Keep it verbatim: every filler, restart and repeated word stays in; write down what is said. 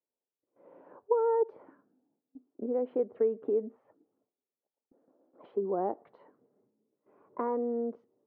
What? You know, she had three kids. She worked. And